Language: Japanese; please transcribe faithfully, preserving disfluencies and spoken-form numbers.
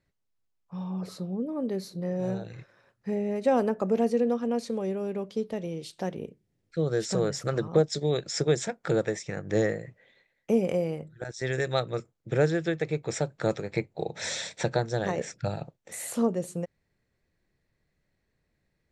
ああ、そうなんですね。はい。へえ、じゃあ、なんかブラジルの話もいろいろ聞いたりしたりそうです、したんでそうです。なんで僕はすか？すごい、すごいサッカーが大好きなんで、ええええ。ブラジルで、まあ、まあ、ブラジルといったら結構サッカーとか結構盛んじゃないではい。すか。そうですね。